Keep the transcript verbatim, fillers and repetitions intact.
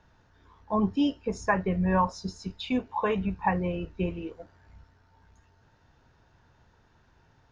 On dit que sa demeure se situe près du palais d'Hélion.